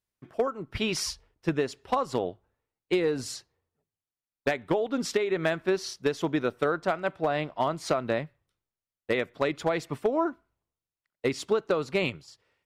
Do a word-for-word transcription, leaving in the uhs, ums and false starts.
important piece to this puzzle is that Golden State and Memphis, this will be the third time they're playing on Sunday. They have played twice before. They split those games.